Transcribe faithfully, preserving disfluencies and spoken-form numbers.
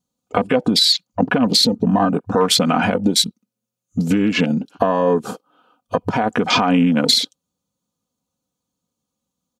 I've got this, I'm kind of a simple-minded person. I have this vision of a pack of hyenas